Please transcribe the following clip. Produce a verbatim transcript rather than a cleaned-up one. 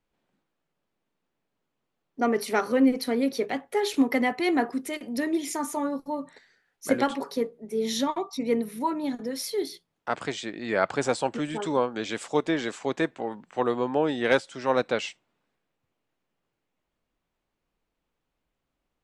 Non, mais tu vas renettoyer, qu'il y ait pas de taches. Mon canapé m'a coûté deux mille cinq cents euros. Ouais, C'est mais pas tu pour qu'il y ait des gens qui viennent vomir dessus. après, j'ai- et après ça sent plus du tout, hein, mais j'ai frotté, j'ai frotté pour, pour le moment, il reste toujours la tache.